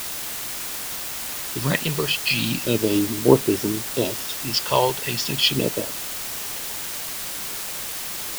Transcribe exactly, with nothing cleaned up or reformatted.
The right inverse G of a morphism F is called a section of F.